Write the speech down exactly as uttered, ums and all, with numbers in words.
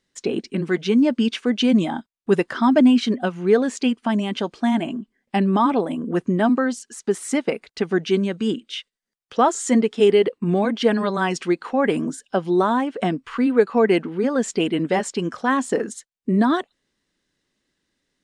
estate in Virginia Beach, Virginia, with a combination of real estate financial planning and modeling with numbers specific to Virginia Beach, plus syndicated, more generalized recordings of live and pre-recorded real estate investing classes not